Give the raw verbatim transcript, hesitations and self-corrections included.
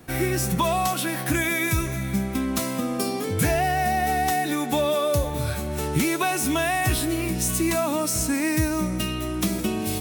Хист Божих крил, де любов і безмежність Його сил.